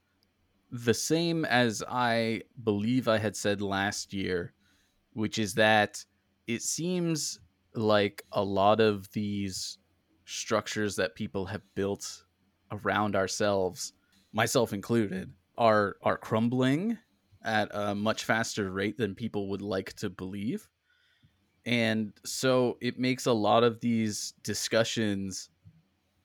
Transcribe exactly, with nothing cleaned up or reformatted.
the same as I believe I had said last year, which is that it seems like a lot of these structures that people have built around ourselves, myself included, are are crumbling at a much faster rate than people would like to believe. And so it makes a lot of these discussions